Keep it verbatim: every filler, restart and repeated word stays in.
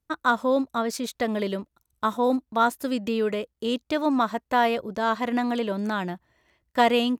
അഹോം അവശിഷ്ടങ്ങളിലും അഹോം വാസ്തുവിദ്യയുടെ ഏറ്റവും മഹത്തായ ഉദാഹരണങ്ങളിലൊന്നാണ് കരേങ്